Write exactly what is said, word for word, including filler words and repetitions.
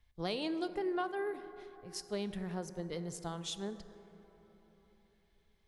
Plain-looking, mother? Exclaimed her husband in astonishment.